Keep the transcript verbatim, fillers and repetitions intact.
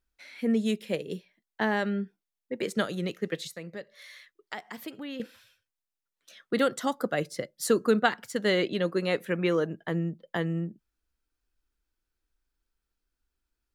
in the U K, um, maybe it's not a uniquely British thing, but I, I think we we don't talk about it. So going back to the, you know, going out for a meal and and and